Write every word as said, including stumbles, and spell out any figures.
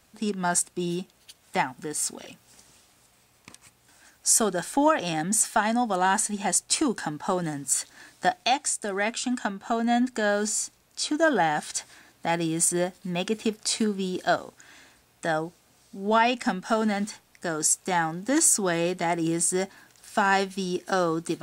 it must be down this way. So the four m's final velocity has two components. The x direction component goes to the left, that is negative two V O. The y component goes down this way, that is five V O divided